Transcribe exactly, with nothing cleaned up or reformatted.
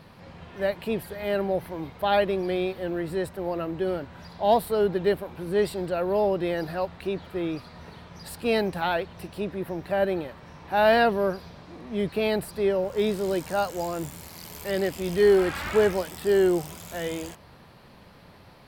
That keeps the animal from fighting me and resisting what I'm doing. Also, the different positions I roll it in help keep the skin tight to keep you from cutting it. However, you can still easily cut one, and if you do, it's equivalent to a